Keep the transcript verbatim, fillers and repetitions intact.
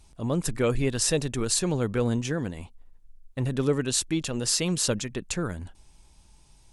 A month ago he had assented to a similar bill in Germany, and had delivered a speech on the same subject at Turin.